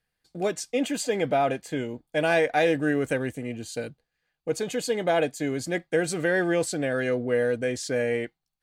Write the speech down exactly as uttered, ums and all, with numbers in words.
what's interesting about it too, and I, I agree with everything you just said. What's interesting about it too is, Nick, there's a very real scenario where they say,